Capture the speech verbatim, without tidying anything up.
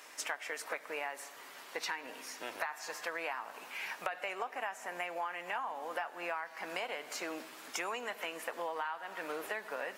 structure as quickly as the Chinese. Mm-hmm. That's just a reality. But they look at us and they want to know that we are committed to doing the things that will allow them to move their goods